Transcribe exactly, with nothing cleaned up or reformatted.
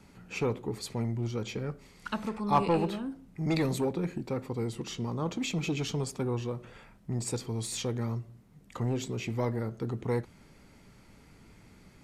środków w swoim budżecie. A proponuje A powód ile? Milion złotych i ta kwota jest utrzymana. Oczywiście my się cieszymy z tego, że ministerstwo dostrzega konieczność i wagę tego projektu.